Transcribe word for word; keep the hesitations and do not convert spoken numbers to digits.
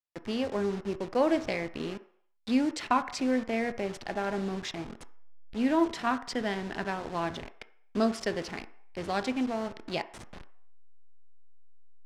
therapy or when people go to therapy, you talk to your therapist about emotions. You don't talk to them about logic most of the time. Is logic involved? Yes.